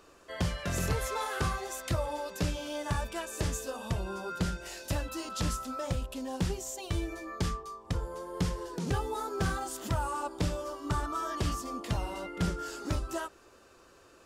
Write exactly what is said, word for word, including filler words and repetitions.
Since my heart is golden, I've got sense to hold in. Tempted just to make an ugly scene. No, I'm not as proper, my money's in copper. Ripped up